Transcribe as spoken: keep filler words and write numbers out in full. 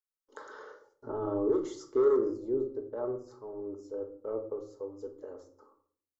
Uh, which scale is used depends on the purpose of the test.